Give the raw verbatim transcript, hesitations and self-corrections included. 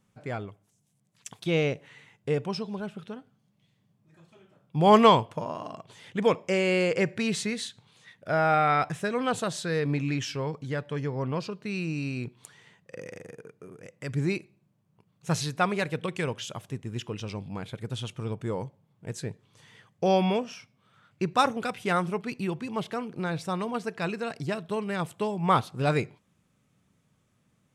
κάτι άλλο. Και ε, πόσο έχουμε γράψει μέχρι τώρα? δεκαοκτώ λεπτά. Μόνο. Πω. Λοιπόν, ε, επίσης α, θέλω να σας ε, μιλήσω για το γεγονός ότι ε, επειδή θα συζητάμε για αρκετό καιρό αυτή τη δύσκολη σεζόν που μας αρκετά, σας προειδοποιώ, έτσι. Όμως υπάρχουν κάποιοι άνθρωποι οι οποίοι μας κάνουν να αισθανόμαστε καλύτερα για τον εαυτό μας. Δηλαδή,